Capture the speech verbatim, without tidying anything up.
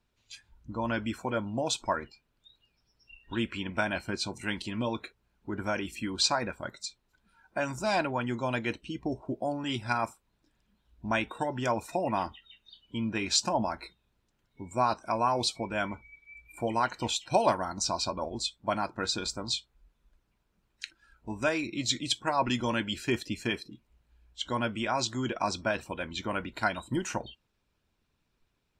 gonna be for the most part reaping benefits of drinking milk with very few side effects. And then when you're gonna get people who only have microbial fauna in their stomach that allows for them for lactose tolerance as adults, but not persistence, they it's, it's probably gonna be fifty fifty. It's gonna be as good as bad for them. It's gonna be kind of neutral.